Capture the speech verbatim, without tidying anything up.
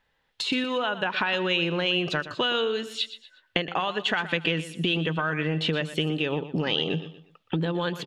Two of the highway lanes are closed, and all the traffic is being diverted into a single lane. The one